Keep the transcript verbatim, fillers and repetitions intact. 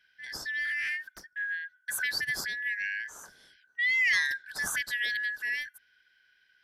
Especially the shoulder guys. Just such a random influence.